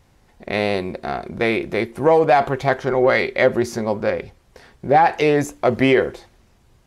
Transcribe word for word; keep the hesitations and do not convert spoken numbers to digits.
And uh, they, they throw that protection away every single day. That is a beard.